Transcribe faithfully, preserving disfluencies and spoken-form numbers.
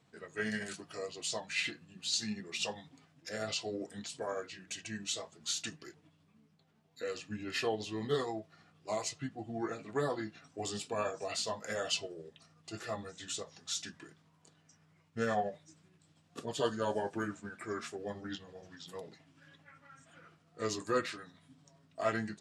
in a van because of some shit you've seen or some asshole inspired you to do something stupid. As we in Charlottesville know, lots of people who were at the rally was inspired by some asshole to come and do something stupid. Now, I'll talk to y'all about bravery and courage for one reason and one reason only. As a veteran, I didn't get